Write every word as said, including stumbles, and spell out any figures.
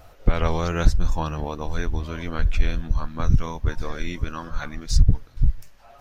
برابر رسم خانواده‌های بزرگ مکه، محمد را به دایی به نام حلیم سپردند.